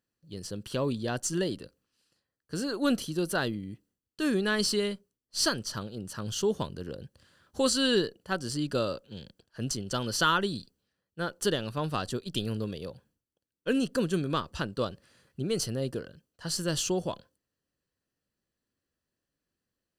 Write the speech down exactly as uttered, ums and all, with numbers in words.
眼神飘移啊之类的。可是问题就在于，对于那一些擅长隐藏说谎的人，或是他只是一个嗯很紧张的莎莉，那这两个方法就一点用都没有，而你根本就没办法判断你面前那一个人他是在说谎